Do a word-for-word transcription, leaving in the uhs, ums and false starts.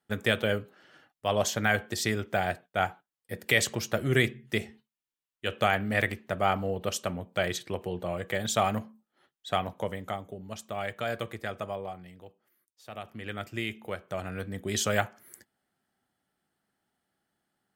tietojen valossa näytti siltä, että, että keskusta yritti jotain merkittävää muutosta, mutta ei sitten lopulta oikein saanut, saanut kovinkaan kummosta aikaa. Ja toki siellä tavallaan niin kuin sadat miljoonat liikkuu, että onhan nyt niin kuin isoja